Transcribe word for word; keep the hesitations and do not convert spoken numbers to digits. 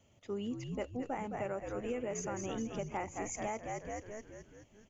توییت به او و امپراتوری رسانه‌ای که تأسیس کرد